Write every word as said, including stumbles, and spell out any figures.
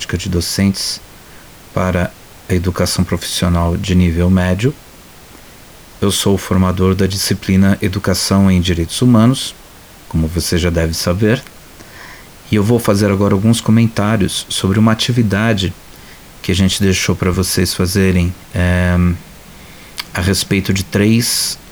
de docentes para a educação profissional de nível médio. Eu sou o formador da disciplina Educação em Direitos Humanos, como você já deve saber, e eu vou fazer agora alguns comentários sobre uma atividade que a gente deixou para vocês fazerem é, a respeito de três